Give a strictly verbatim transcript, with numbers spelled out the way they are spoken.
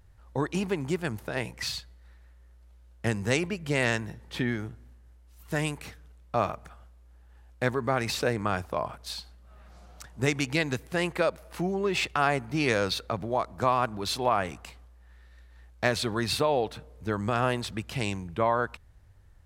or even give him thanks. And they began to think up. Everybody say, my thoughts. They began to think up foolish ideas of what God was like. As a result, their minds became dark